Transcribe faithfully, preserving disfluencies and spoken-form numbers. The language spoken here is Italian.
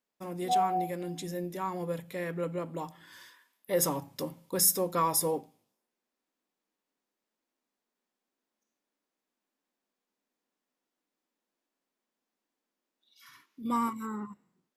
sono dieci anni che non ci sentiamo perché bla bla bla. Esatto, questo caso. Ma